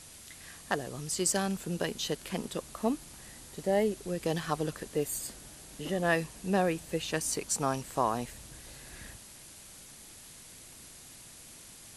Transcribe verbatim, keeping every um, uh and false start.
Hello, I'm Suzanne from boat shed kent dot com. Today we're going to have a look at this Jeanneau Merry Fisher six nine five.